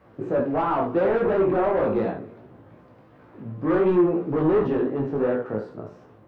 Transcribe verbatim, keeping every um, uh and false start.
He said, wow, there they go again, bringing religion into their Christmas.